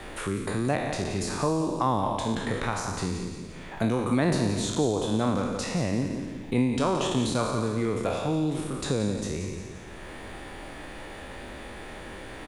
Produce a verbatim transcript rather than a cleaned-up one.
Free collected his whole art and capacity, and augmenting his score to number ten, indulged himself with a view of the whole fraternity.